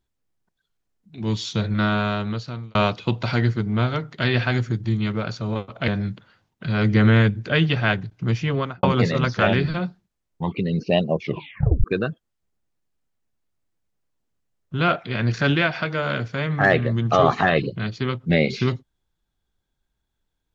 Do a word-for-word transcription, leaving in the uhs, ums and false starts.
بص، احنا مثلا هتحط حاجة في دماغك، أي حاجة في الدنيا بقى، سواء كان آه، جماد، أي حاجة ماشي، وأنا أحاول ممكن أسألك انسان عليها. ممكن انسان او شيء كده. لا يعني خليها حاجة، فاهم؟ حاجه اه بنشوفها حاجه. يعني سيبك. ماشي. سيبك.